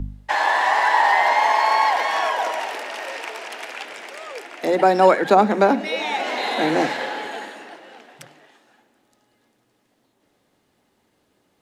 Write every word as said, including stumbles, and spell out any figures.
Anybody know what you're talking about? Amen. Amen.